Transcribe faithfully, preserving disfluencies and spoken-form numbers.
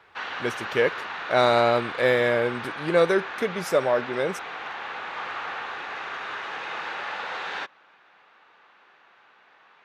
missed a kick. Um, and, you know, there could be some arguments.